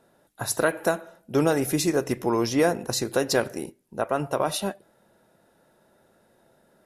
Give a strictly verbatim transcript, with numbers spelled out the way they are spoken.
Es tracta d'un edifici de tipologia de ciutat-jardí, de planta baixa i pis.